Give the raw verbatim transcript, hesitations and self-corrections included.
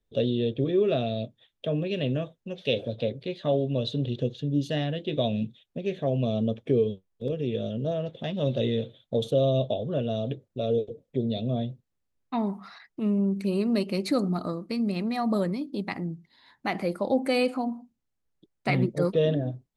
Tại vì chủ yếu là trong mấy cái này nó nó kẹt là kẹt cái khâu mà xin thị thực, xin visa đó, chứ còn mấy cái khâu mà nộp trường nữa thì ờ, nó nó thoáng hơn, tại vì hồ sơ ổn là là là được trường nhận rồi. Ồ, ừm, thế mấy cái trường mà ở bên mé Melbourne ấy thì bạn bạn thấy có ok không? Ừ, Tại vì tớ ok cũng nè.